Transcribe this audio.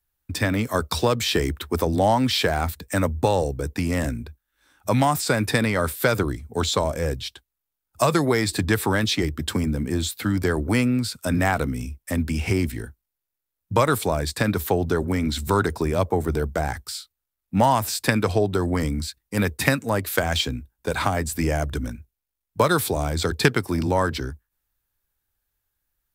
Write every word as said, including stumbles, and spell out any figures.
antennae are club-shaped with a long shaft and a bulb at the end. A moth's antennae are feathery or saw-edged. Other ways to differentiate between them is through their wings, anatomy, and behavior. Butterflies tend to fold their wings vertically up over their backs. Moths tend to hold their wings in a tent-like fashion that hides the abdomen. Butterflies are typically larger